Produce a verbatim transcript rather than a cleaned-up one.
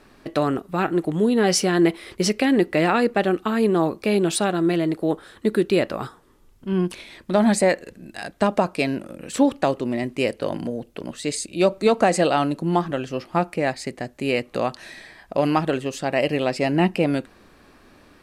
on niin kuin muinaisjäänne, niin se kännykkä ja iPad on ainoa keino saada meille niin kuin nykytietoa. Mm, mutta onhan se tapakin, suhtautuminen tietoon muuttunut. Siis jokaisella on niin kuin mahdollisuus hakea sitä tietoa, on mahdollisuus saada erilaisia näkemyksiä.